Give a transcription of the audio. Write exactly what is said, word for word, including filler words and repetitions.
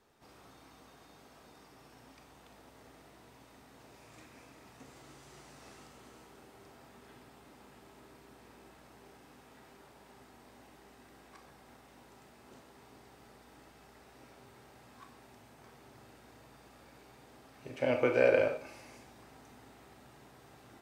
You're trying to put that out.